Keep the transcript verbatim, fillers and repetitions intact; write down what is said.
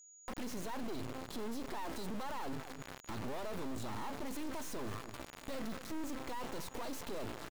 precisar de quinze cartas do baralho. Agora vamos à apresentação. Pegue quinze cartas quaisquer